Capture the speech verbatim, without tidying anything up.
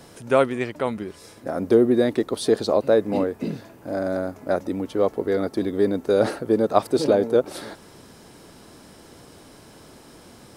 De derby tegen Cambuur. Ja, een derby denk ik op zich is altijd mooi. Uh, ja, die moet je wel proberen natuurlijk winnend, uh, winnend af te sluiten.